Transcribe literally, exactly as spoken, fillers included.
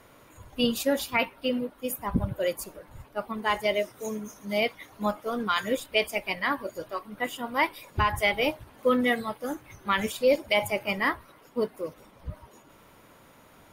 তিনশো ষাটটি মূর্তি স্থাপন করেছিল। তখন বাজারে পণ্যের মতন মানুষ বেচা কেনা হতো। তখনকার সময় বাজারে পণ্যের মতন মানুষের বেচা কেনা হতো।